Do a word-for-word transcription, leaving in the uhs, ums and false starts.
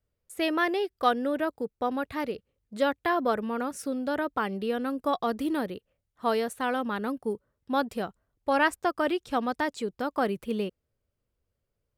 ସେମାନେ କନ୍ନୁର କୁପ୍ପମଠାରେ ଜଟାବର୍ମଣ ସୁନ୍ଦର ପାଣ୍ଡିୟନଙ୍କ ଅଧୀନରେ ହୟଶାଳମାନଙ୍କୁ ମଧ୍ୟ ପରାସ୍ତ କରି କ୍ଷମତାଚ୍ୟୁତ କରିଥିଲେ ।